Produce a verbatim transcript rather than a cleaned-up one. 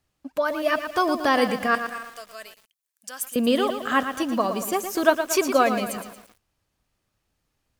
पर्याप्त उत्तराधिकार प्राप्त गरे जसले मेरो आर्थिक भविष्य सुरक्षित गर्नेछ।